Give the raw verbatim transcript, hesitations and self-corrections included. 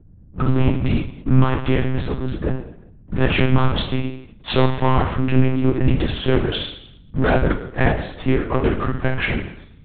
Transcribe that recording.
Believe me, my dear Miss Elizabeth, that your modesty, so far from doing you any disservice, rather adds to your other perfections.